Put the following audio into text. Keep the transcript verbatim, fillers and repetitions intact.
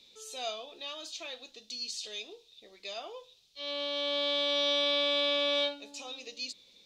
So now let's try it with the D string. Here we go. It's telling me the D string.